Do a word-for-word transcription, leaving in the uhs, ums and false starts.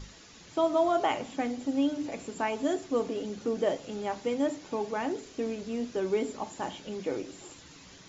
So lower back strengthening exercises will be included in their fitness programs to reduce the risk of such injuries.